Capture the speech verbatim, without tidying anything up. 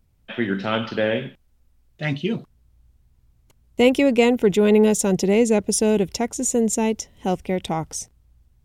for your time today. Thank you. Thank you again for joining us on today's episode of Texas Insight Healthcare Talks.